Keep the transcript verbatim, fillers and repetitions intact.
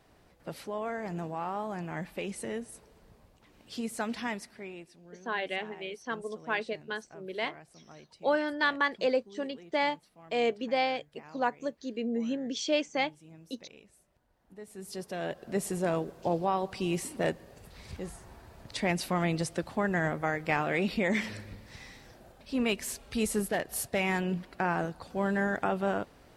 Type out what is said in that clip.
the floor and the wall and our faces. He sometimes creates vesaire, hani sen bunu fark etmezsin bile. O yönden ben elektronikte e, bir de kulaklık gibi mühim bir şeyse This is just a this is a, a wall piece that is transforming just the corner of our gallery here. He makes pieces that span uh, the corner of a